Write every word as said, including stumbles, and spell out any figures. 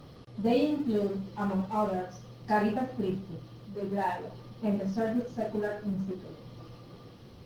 They include, among others, Caritas Christi, Belgrado, and the Secular Institute.